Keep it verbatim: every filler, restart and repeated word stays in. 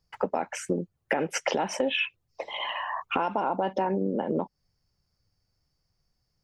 gewachsen, ganz klassisch. Habe aber dann noch